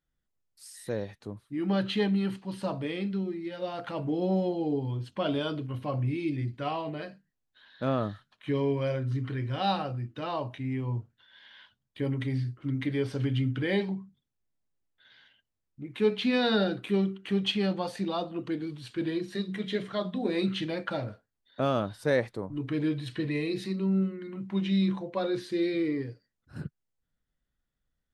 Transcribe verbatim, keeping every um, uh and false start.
certo. E uma tia minha ficou sabendo e ela acabou espalhando para a família e tal, né? Ah, Que eu era desempregado e tal, que eu, que eu não, quis, não queria saber de emprego. E que eu tinha, que eu, que eu tinha vacilado no período de experiência, sendo que eu tinha ficado doente, né, cara? ah, certo. No período de experiência e não, não pude comparecer